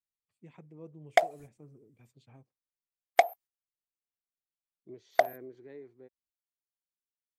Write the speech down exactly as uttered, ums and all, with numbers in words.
في حد برضه مشهور قبل حسين حسين شحاته. مش مش جاي في بالي.